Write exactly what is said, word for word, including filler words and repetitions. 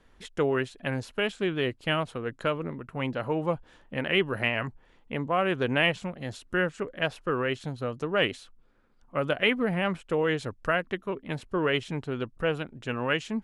stories, and especially the accounts of the covenant between Jehovah and Abraham, embody the national and spiritual aspirations of the race. Are the Abraham stories a practical inspiration to the present generation?